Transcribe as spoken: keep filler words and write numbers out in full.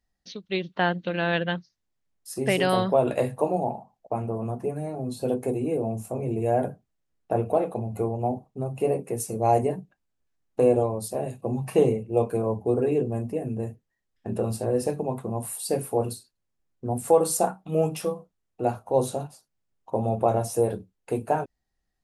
sufrir tanto, la verdad. Sí, sí, tal Pero cual. Es como cuando uno tiene un ser querido, un familiar, tal cual, como que uno no quiere que se vaya, pero, o sea, es como que lo que va a ocurrir, ¿me entiendes? Entonces, a veces como que uno se forza, no forza mucho las cosas como para hacer que cambien.